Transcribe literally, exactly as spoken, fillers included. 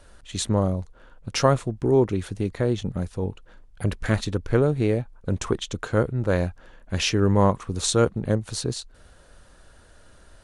She smiled, a trifle broadly for the occasion, I thought, and patted a pillow here and twitched a curtain there, as she remarked with a certain emphasis,